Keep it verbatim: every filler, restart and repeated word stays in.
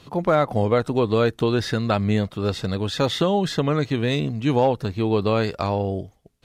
acompanhar com o Roberto Godoy todo esse andamento dessa negociação. E semana que vem, de volta aqui o Godoy ao